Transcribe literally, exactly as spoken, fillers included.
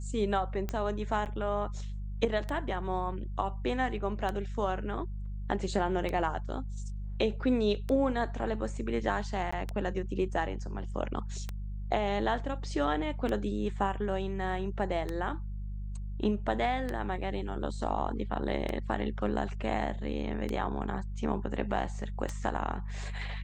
Sì, no, pensavo di farlo. In realtà abbiamo, ho appena ricomprato il forno, anzi ce l'hanno regalato, e quindi una tra le possibilità c'è quella di utilizzare, insomma, il forno. Eh, l'altra opzione è quello di farlo in, in padella. In padella, magari non lo so, di farle- fare il pollo al curry, vediamo un attimo, potrebbe essere questa la,